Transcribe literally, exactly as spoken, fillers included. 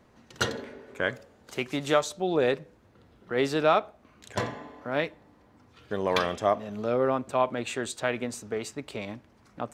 Okay. Take the adjustable lid, raise it up. Okay. Right? You're gonna lower it on top? And lower it on top, make sure it's tight against the base of the can.